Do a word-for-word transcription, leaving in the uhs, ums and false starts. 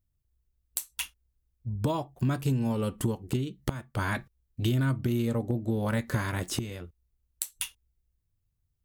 Bok ma kingolo twokgi patpat gin abiro gugure karacel.